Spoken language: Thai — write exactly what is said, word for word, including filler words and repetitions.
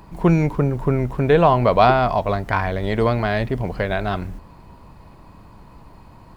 คุณคุณคุณคุณได้ลองแบบว่าออกกำลังกายอะไรอย่างงี้ดูบ้างไหมที่ผมเคยแนะนำ